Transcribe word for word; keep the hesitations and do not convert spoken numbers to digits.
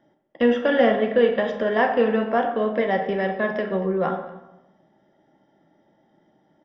Euskal Herriko Ikastolak Europar Kooperatiba Elkarteko burua.